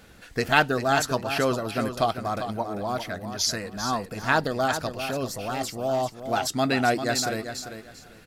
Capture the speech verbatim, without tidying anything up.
They've had their last couple shows. I was going to talk about it in what we're watching. I can just say it now. They've had their last couple shows. The last Raw, last Monday night, yesterday.